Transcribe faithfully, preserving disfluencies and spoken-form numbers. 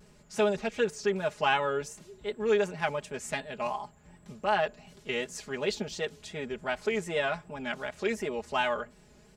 So when the Tetrastigma flowers, it really doesn't have much of a scent at all. But its relationship to the Rafflesia, when that Rafflesia will flower,